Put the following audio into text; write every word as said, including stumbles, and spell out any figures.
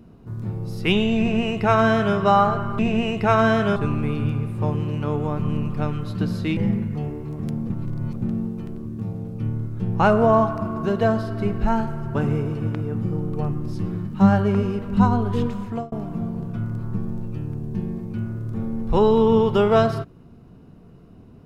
Seem kind of odd, kind of to me, for no one comes to see him. I walk the dusty pathway of the once highly polished floor, pull the rust